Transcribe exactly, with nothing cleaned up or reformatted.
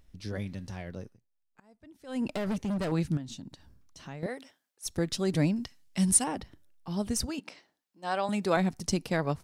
drained and tired lately? I've been feeling everything that we've mentioned. Tired, spiritually drained, and sad all this week. Not only do I have to take care of a